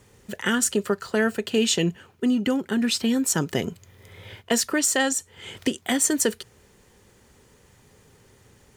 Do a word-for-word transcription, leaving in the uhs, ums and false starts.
of asking for clarification when you don't understand something. As Chris says, the essence of